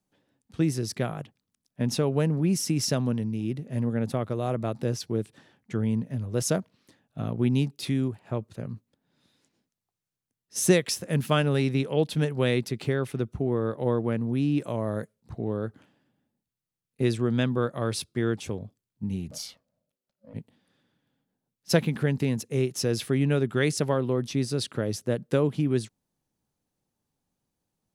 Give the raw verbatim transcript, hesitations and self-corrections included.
pleases God. And so when we see someone in need, and we're going to talk a lot about this with Doreen and Alyssa, uh, we need to help them. Sixth, and finally, the ultimate way to care for the poor, or when we are poor, is remember our spiritual needs. Right? Second Corinthians eight says, "For you know the grace of our Lord Jesus Christ, that though he was